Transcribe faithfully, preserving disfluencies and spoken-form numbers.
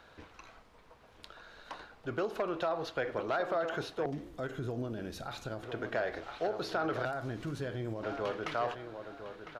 De beeldfototafel spreekt wordt live uitgezonden en is achteraf te bekijken. Openstaande vragen en toezeggingen worden door de tafel